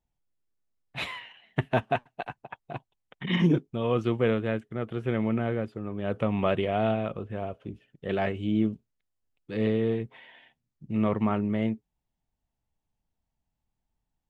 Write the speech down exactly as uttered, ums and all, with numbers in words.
No, súper, o sea, es que nosotros tenemos una gastronomía tan variada, o sea, pues el ají eh, normalmente,